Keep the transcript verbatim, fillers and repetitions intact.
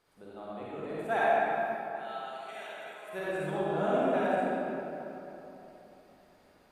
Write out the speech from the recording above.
will not be good. In fact, uh, here there is no learning that